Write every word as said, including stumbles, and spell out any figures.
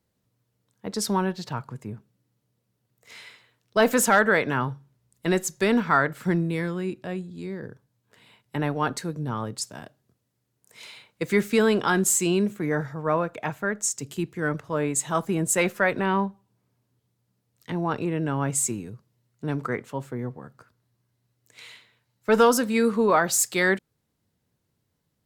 I just wanted to talk with you. Life is hard right now, and it's been hard for nearly a year, and I want to acknowledge that. If you're feeling unseen for your heroic efforts to keep your employees healthy and safe right now, I want you to know I see you, and I'm grateful for your work. For those of you who are scared